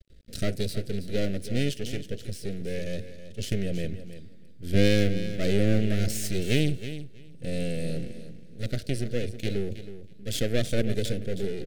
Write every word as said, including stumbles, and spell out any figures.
התחלתי לעשות את המסגר עם עצמי, שלושים פודקאסים ב-שלושים ימים. וביום העשירי לקחתי איזה ברייק, כאילו בשבוע האחרון בגלל שאני פה